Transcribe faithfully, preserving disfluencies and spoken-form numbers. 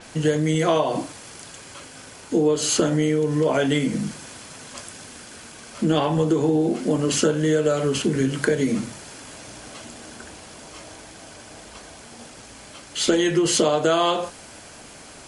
जमीआ वस्समीउल अलीम नहमदुहु व नुसल्ली अला रसूलिल करीम सय्यदुस सादात